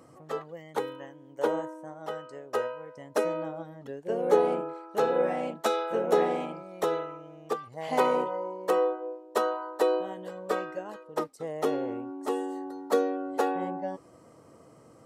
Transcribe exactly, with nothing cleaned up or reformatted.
the wind and the thunder when we're dancing under the rain, the rain, the rain. Hey, I know we got what it takes.